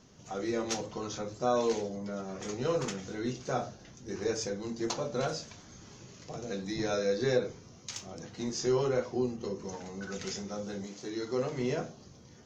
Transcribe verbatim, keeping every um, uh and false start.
habíamos concertado una reunión, una entrevista desde hace algún tiempo atrás, para el día de ayer a las quince horas, junto con un representante del Ministerio de Economía,